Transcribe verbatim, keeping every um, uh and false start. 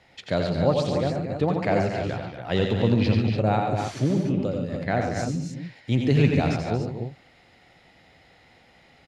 de casa do norte, tá ligado? Eu tenho uma casa aqui já. Aí eu tô planejando comprar o fundo da minha casa, assim, e interligar, sacou?